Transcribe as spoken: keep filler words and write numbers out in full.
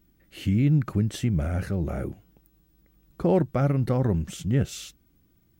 Geen Quincy Magel lau. Cor barent orms, nis.